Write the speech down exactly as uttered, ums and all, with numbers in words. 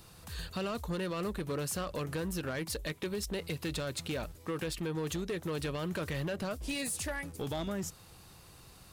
हलाक होने वालों के वरसा और गन्स राइट्स एक्टिविस्ट ने एहतजाज किया। प्रोटेस्ट में मौजूद एक नौजवान का कहना था, ओबामा इस